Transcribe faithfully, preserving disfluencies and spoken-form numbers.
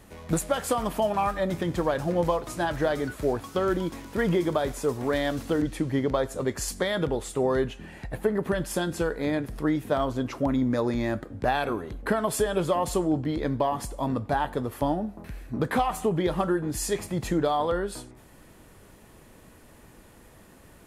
The specs on the phone aren't anything to write home about. Snapdragon four thirty, three gigabytes of RAM, thirty-two gigabytes of expandable storage, a fingerprint sensor, and three thousand twenty milliamp battery. Colonel Sanders also will be embossed on the back of the phone. The cost will be one hundred sixty-two dollars.